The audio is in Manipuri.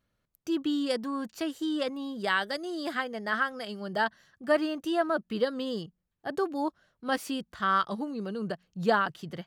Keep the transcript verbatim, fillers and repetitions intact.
ꯇꯤ. ꯚꯤ. ꯑꯗꯨ ꯆꯍꯤ ꯑꯅꯤ ꯌꯥꯒꯅꯤ ꯍꯥꯏꯅ ꯅꯍꯥꯛꯅ ꯑꯩꯉꯣꯟꯗ ꯒꯔꯦꯟꯇꯤ ꯑꯃ ꯄꯤꯔꯝꯃꯤ ꯑꯗꯨꯕꯨ ꯃꯁꯤ ꯊꯥ ꯑꯍꯨꯝꯒꯤ ꯃꯅꯨꯡꯗ ꯌꯥꯈꯤꯗ꯭ꯔꯦ!